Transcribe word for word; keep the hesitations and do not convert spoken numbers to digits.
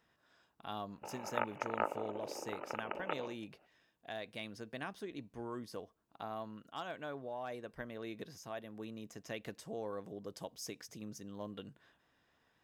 Um, since then, we've drawn four, lost six, and our Premier League uh, games have been absolutely brutal. Um, I don't know why the Premier League are deciding we need to take a tour of all the top six teams in London.